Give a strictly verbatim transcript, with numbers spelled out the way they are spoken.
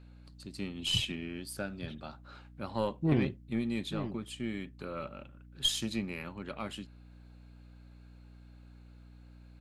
接近十三年吧。然后因为嗯因为你也知道，过嗯去的十几年或者二十